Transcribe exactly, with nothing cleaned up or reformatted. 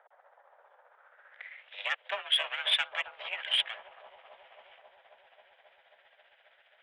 Я тоже ваша поддержка.